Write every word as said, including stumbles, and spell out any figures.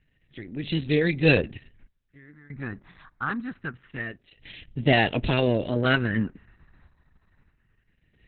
which is very good. Very, very good. I'm just upset that Apollo eleven